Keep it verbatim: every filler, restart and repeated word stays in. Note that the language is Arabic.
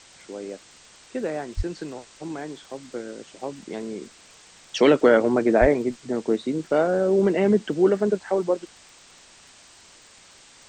شوية كده يعني since إن هم يعني صحاب صحاب يعني مش هاقول لك هم جدعان جدًا وكويسين ف ومن أيام الطفولة، فأنت بتحاول برضه